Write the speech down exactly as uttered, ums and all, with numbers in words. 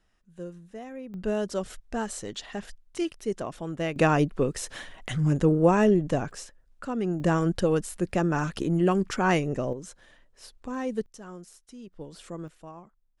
The very birds of passage have ticked it off on their guidebooks, and when the wild ducks, coming down towards the Camargue in long triangles, spy the town steeples from afar,